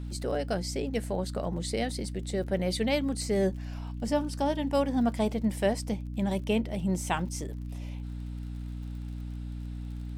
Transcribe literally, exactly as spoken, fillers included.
historiker, seniorforsker og museumsinspektør på Nationalmuseet, og så har hun skrevet den bog, der hedder Margrethe den Første, en regent af hendes samtid.